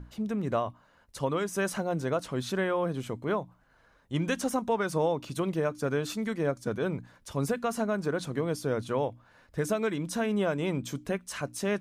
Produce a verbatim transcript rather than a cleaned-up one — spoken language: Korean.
힘듭니다. 전월세 상한제가 절실해요 해주셨고요. 임대차 삼 법에서 기존 계약자든 신규 계약자든 전세가 상한제를 적용했어야죠. 대상을 임차인이 아닌 주택 자체의